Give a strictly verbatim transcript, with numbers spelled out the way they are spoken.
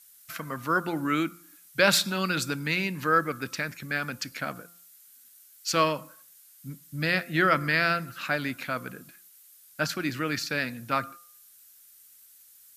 from a verbal root, best known as the main verb of the tenth commandment, to covet. So man, you're a man highly coveted. That's what he's really saying. Doc,